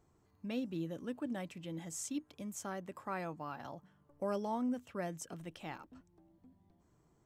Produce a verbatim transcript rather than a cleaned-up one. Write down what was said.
may be that liquid nitrogen has seeped inside the cryovial or along the threads of the cap.